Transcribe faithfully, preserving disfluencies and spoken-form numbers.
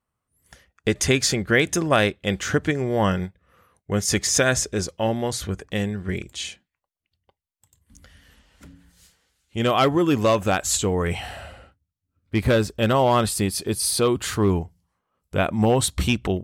It takes in great delight in tripping one when success is almost within reach. You know, I really love that story because, in all honesty, it's it's so true that most people